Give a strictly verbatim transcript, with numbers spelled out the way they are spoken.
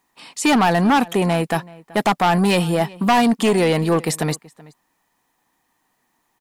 Siemailen Martineita ja tapaan miehiä vain kirjojen julkistamista.